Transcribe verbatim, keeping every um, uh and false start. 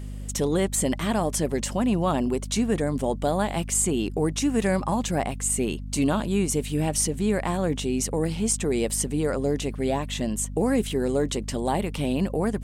To lips and adults over twenty-one with Juvederm Volbella X C or Juvederm Ultra X C. Do not use if you have severe allergies or a history of severe allergic reactions, or if you're allergic to lidocaine or the